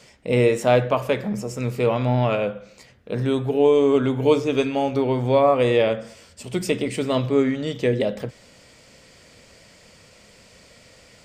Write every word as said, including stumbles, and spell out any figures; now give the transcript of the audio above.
Et ça va être parfait comme ça, ça nous fait vraiment euh, le gros, le gros événement de revoir et euh, surtout que c'est quelque chose d'un peu unique. Il y a très